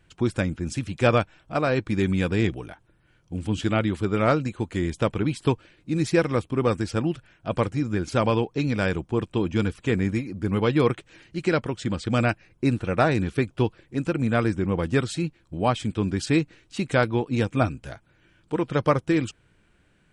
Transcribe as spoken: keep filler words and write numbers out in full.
respuesta intensificada a la epidemia de ébola. Un funcionario federal dijo que está previsto iniciar las pruebas de salud a partir del sábado en el aeropuerto John F. Kennedy de Nueva York y que la próxima semana entrará en efecto en terminales de Nueva Jersey, Washington D C, Chicago y Atlanta. Por otra parte, el